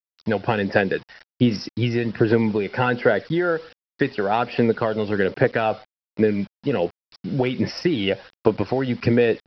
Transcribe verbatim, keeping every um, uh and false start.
no pun intended. He's he's in presumably a contract year, fifth year option the Cardinals are going to pick up, and then, you know, wait and see. But before you commit